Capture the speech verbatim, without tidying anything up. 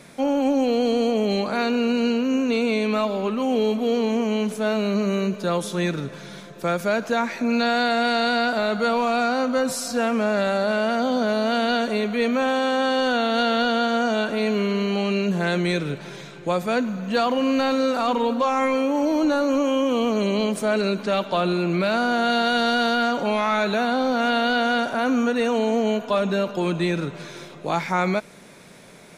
أني مغلوب فانتصر ففتحنا أبواب السماء بماء منهمر وفجرنا الأرض عيونا فالتقى الماء على أمر قد قدر وحمل